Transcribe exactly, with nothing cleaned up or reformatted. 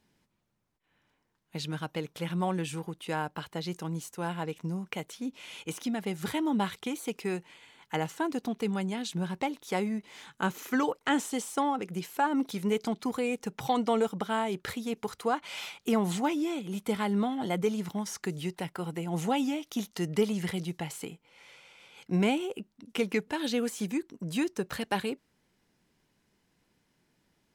Je me rappelle clairement le jour où tu as partagé ton histoire avec nous, Cathy. Et ce qui m'avait vraiment marqué, c'est que à la fin de ton témoignage, je me rappelle qu'il y a eu un flot incessant avec des femmes qui venaient t'entourer, te prendre dans leurs bras et prier pour toi. Et on voyait littéralement la délivrance que Dieu t'accordait. On voyait qu'il te délivrait du passé. Mais quelque part, j'ai aussi vu Dieu te préparer